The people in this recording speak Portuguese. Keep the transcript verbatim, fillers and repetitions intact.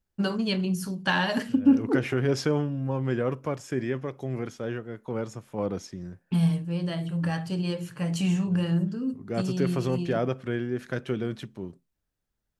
Não ia me insultar. É, o cachorro ia ser uma melhor parceria pra conversar e jogar a conversa fora, assim, né? É verdade, o gato ele ia ficar te julgando O gato tu ia fazer uma e piada pra ele e ele ia ficar te olhando, tipo.